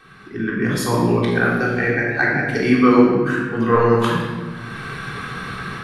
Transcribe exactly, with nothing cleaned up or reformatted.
اللي بيحصل له والكلام ده، فهي كانت حاجة كئيبة و ودراما.